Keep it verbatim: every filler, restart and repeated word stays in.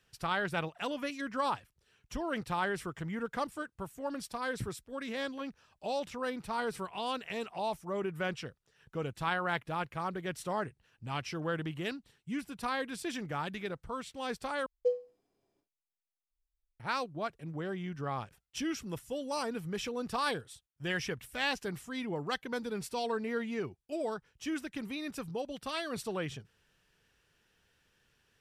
Tires that'll elevate your drive. Touring tires for commuter comfort, performance tires for sporty handling, all-terrain tires for on- and off-road adventure. Go to Tire Rack dot com to get started. Not sure where to begin? Use the Tire Decision Guide to get a personalized tire how, what, and where you drive. Choose from the full line of Michelin tires. They're shipped fast and free to a recommended installer near you. Or choose the convenience of mobile tire installation.